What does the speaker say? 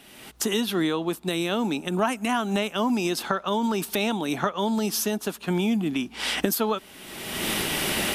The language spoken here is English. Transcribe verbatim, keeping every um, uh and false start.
to Israel with Naomi. And right now, Naomi is her only family, her only sense of community. And so what